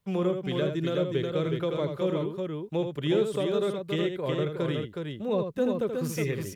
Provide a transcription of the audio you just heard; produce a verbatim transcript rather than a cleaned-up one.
ମୋର ପିଲାଦିନର ବେକର୍‌ଙ୍କ ପାଖରୁ ମୋ ପ୍ରିୟ ସ୍ୱାଦର କେକ୍ ଅର୍ଡର କରି ମୁଁ ଅତ୍ୟନ୍ତ ଖୁସି ହେଲି।